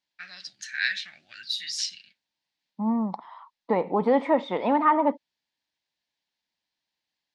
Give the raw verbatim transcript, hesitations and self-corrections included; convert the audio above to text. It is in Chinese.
霸道总裁上我的剧情。嗯，对，我觉得确实，因为他那个